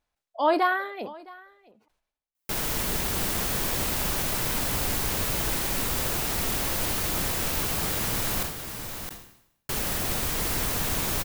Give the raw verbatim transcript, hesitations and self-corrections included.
โอ๊ย ได้